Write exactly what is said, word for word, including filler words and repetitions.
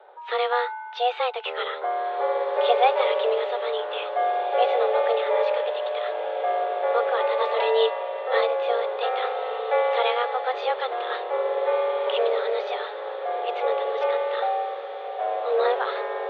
それは小さい時から。気づいたら君がそばにいて、いつも僕に話しかけてきた。僕はただそれに相槌を打っていた。それが心地よかった。君の話はいつも楽しかった。思えば